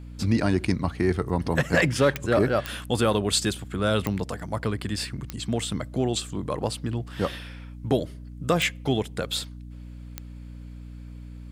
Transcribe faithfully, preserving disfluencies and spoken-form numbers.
niet aan je kind mag geven, want dan... Ja. Exact, okay. ja, ja. Want ja, dat wordt steeds populairder omdat dat gemakkelijker is. Je moet niet smorsen met korrels, vloeibaar wasmiddel. Ja. Bon, Dash Color Tabs.